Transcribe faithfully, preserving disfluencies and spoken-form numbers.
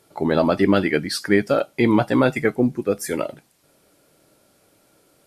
come la matematica discreta e matematica computazionale.